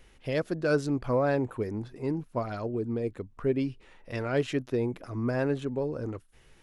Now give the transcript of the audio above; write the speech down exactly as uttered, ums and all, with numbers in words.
Half a dozen palanquins in file would make a pretty, and I should think, a manageable and